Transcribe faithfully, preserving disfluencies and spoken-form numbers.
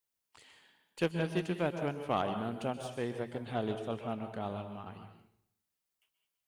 Defnyddid y fedwen fai mewn transfeydd a gynhelyd fel rhan o galar Mai.